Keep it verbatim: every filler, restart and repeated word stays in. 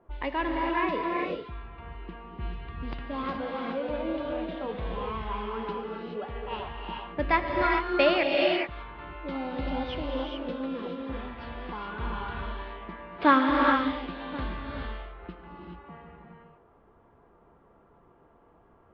I got them all right. Yeah, but I didn't so bad. I want to do it. But that's not fair. Well, that's really not five. Five.